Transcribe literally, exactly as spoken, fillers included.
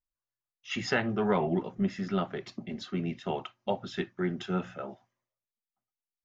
She sang the role of Missus Lovett in "Sweeney Todd" opposite Bryn Terfel.